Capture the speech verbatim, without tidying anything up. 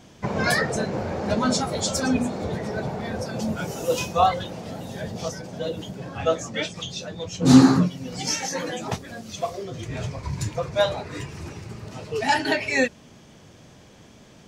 Der Mann schafft echt zwei Minuten. Das war fast im Platz, das hat sich einmal schon von ihm. Ich mach ohne Riemen, ich mach Bernhard. Bernhard.